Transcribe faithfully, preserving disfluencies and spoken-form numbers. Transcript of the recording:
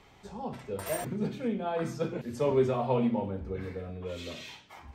It's hot, it's actually nice. It's always a holy moment when you're done with that.